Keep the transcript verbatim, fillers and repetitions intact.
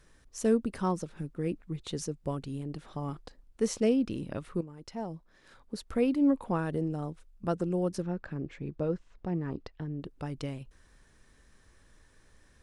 So because of her great riches of body and of heart, this lady, of whom I tell, was prayed and required in love by the lords of her country, both by night and by day.